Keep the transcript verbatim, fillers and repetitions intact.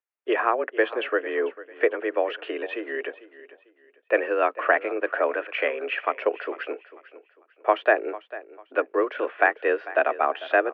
I Harvard Business Review finder vi vores kilde til Jytte. Den hedder Cracking the Code of Change fra to tusind. Påstanden: The brutal fact is that about seven